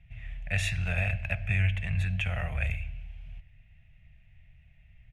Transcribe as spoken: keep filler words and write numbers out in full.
A silhouette appeared in the doorway.